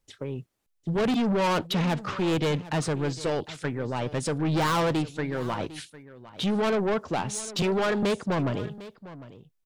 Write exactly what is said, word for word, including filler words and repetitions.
three. What do you want to have created as a result for your life, as a reality for your life? Do you want to work less? Do you want to make more money?